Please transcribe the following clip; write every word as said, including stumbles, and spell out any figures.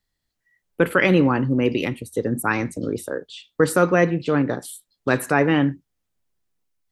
but for anyone who may be interested in science and research. We're so glad you've joined us. Let's dive in.